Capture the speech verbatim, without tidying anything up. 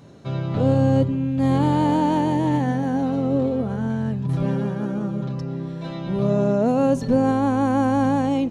But now I'm found, was blind.